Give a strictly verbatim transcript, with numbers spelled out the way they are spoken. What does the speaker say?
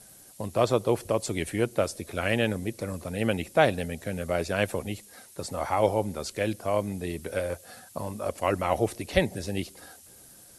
Und das hat oft dazu geführt, dass die kleinen und mittleren Unternehmen nicht teilnehmen können, weil sie einfach nicht das Know-how haben, das Geld haben die, äh, und vor allem auch oft die Kenntnisse nicht.